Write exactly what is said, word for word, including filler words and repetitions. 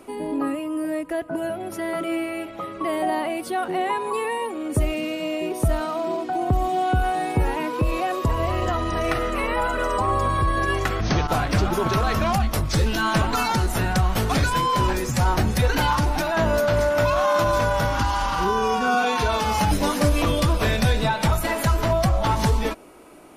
Người người cất bước ra đi, để lại cho em những gì sau cuối. Và khi em thấy lòng mình yếu đuối, hiện tại chưa có đâu đây thôi. Trên nào có dẻo, xanh tươi sáng Việt Nam.